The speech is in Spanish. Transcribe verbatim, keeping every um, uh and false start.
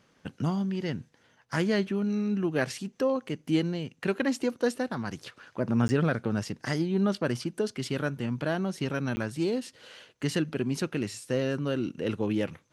No, miren, ahí hay un lugarcito que tiene, creo que en este tiempo todo está en amarillo, cuando nos dieron la recomendación. Ahí hay unos barecitos que cierran temprano, cierran a las diez, que es el permiso que les está dando el, el gobierno.